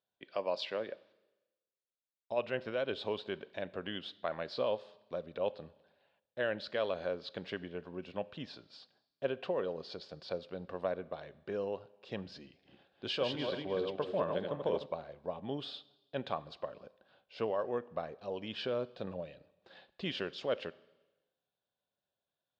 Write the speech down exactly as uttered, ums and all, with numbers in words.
of Australia. I'll Drink to That is hosted and produced by myself, Levi Dalton. Aaron Skella has contributed original pieces. Editorial assistance has been provided by Bill Kimsey. The show music was performed and composed by Rob Moose and Thomas Bartlett. Show artwork by Alicia Tenoyan. T-shirt, sweatshirt,